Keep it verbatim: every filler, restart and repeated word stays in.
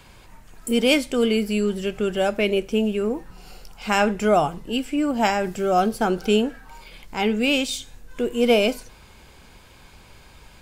Erase tool is used to rub anything you have drawn. If you have drawn something and wish to erase,